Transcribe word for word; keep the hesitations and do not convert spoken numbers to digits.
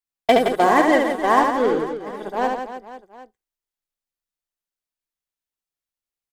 É verdade, é verdade, é verdade.